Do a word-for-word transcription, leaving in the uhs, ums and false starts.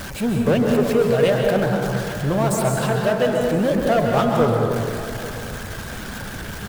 ᱤᱧ ᱵᱟᱹᱧ ᱯᱟᱹᱛᱭᱟᱹᱣ ᱫᱟᱲᱮᱭᱟᱜ ᱠᱟᱱᱟ ᱱᱚᱣᱟ ᱥᱟᱸᱜᱷᱟᱨ ᱜᱟᱫᱮᱞ ᱛᱤᱱᱟᱹᱜ ᱴᱟ ᱵᱟᱝ ᱜᱚᱲᱚ